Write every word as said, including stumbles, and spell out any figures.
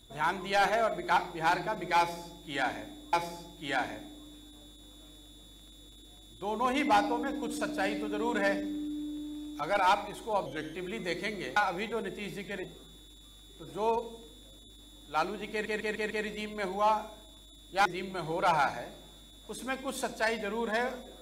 ध्यान दिया है और बिहार का विकास किया है किया है दोनों ही बातों में कुछ सच्चाई तो जरूर है। अगर आप इसको ऑब्जेक्टिवली देखेंगे, अभी जो नीतीश जी के तो जो लालू जी के, के, के, के, के रिजीम में हुआ या रिजीम में हो रहा है, उसमें कुछ सच्चाई जरूर है।